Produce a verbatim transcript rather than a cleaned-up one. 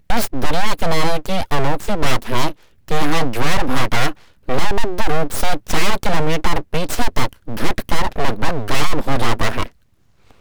इस दरिया किनारे की अनोखी बात है कि यहाँ ज्वार भाटा लयबद्ध रूप से चार किलोमीटर पीछे तक घटकर लगभग गायब हो जाता है।